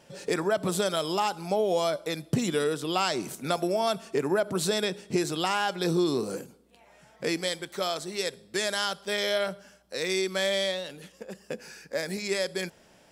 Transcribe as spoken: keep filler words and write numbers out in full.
it represented a lot more in Peter's life. Number one, it represented his livelihood. Amen. Because he had been out there, amen, and he had been